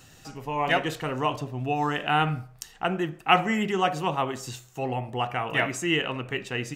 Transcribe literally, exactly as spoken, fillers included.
before, and yep. they just kind of rocked up and wore it. Um, and they, I really do like as well how it's just full on blackout. Like yep. you see it on the picture, you see